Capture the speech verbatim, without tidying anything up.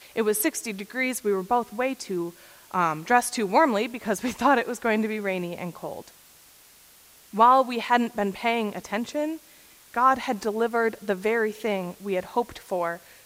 It was sixty degrees. We were both way too um, dressed too warmly because we thought it was going to be rainy and cold. While we hadn't been paying attention, God had delivered the very thing we had hoped for